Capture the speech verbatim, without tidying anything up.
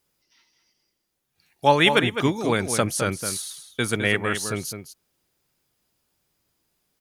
Well, even, well, even Google, Google in some sense, sense is a neighbor, is a neighbor since, since